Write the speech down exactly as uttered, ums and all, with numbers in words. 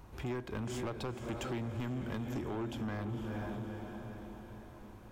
appeared and fluttered between him and the old man.